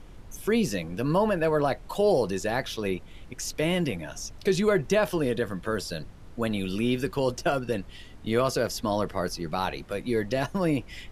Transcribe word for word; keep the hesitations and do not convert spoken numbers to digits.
freezing. The moment that we're like cold is actually expanding us. Because you are definitely a different person when you leave the cold tub than you also have smaller parts of your body, but you're definitely